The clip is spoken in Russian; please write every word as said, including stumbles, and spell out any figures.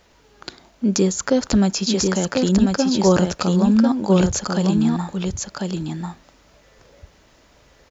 детская автоматическая клиника город коломна улица калинина